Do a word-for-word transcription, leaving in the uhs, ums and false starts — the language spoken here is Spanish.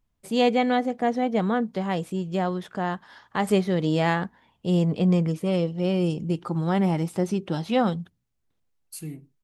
Si ella no hace caso de llamado, entonces ahí sí ya busca asesoría en, en el I C F de, de cómo manejar esta situación. Sí.